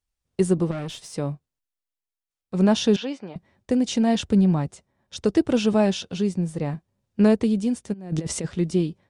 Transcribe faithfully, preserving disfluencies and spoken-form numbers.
и забываешь все. В нашей жизни ты начинаешь понимать, что ты проживаешь жизнь зря, но это единственное для всех людей,